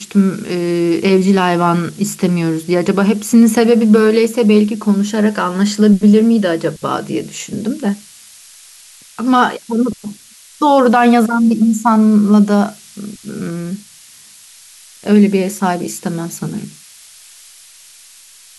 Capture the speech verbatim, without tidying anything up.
e, evcil hayvan istemiyoruz diye. Acaba hepsinin sebebi böyleyse belki konuşarak anlaşılabilir miydi acaba diye düşündüm de. Ama bunu doğrudan yazan bir insanla da mm, öyle bir ev sahibi istemem sanırım.